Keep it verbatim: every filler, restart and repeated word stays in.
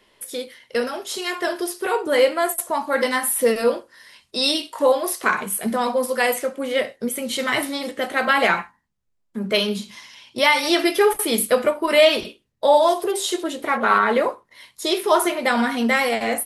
que eu não tinha tantos problemas com a coordenação e com os pais. Então, alguns lugares que eu podia me sentir mais livre para trabalhar, entende? E aí, o que que eu fiz? Eu procurei outros tipos de trabalho que fossem me dar uma renda extra